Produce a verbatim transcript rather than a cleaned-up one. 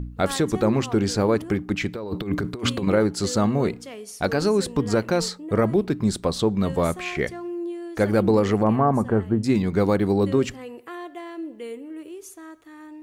А все потому, что рисовать предпочитала только то, что нравится самой. Оказалось, под заказ работать не способна вообще. Когда была жива мама, каждый день уговаривала дочь